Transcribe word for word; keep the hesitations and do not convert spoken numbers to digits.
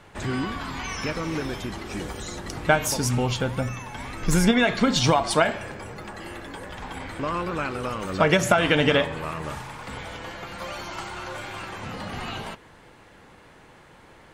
Two, get unlimited juice. That's just bullshit then. Because it's gonna be like Twitch drops, right? La, la, la, la, la, so I guess now you're gonna get it. La, la.